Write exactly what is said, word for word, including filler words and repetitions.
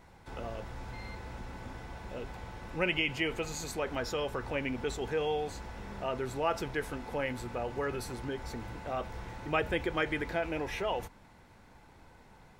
uh, uh, renegade geophysicists like myself are claiming abyssal hills. Uh, there's lots of different claims about where this is mixing. Uh, you might think it might be the continental shelf.